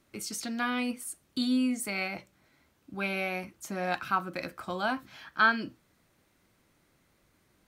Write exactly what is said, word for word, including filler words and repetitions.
it's just a nice, easy way to have a bit of colour. And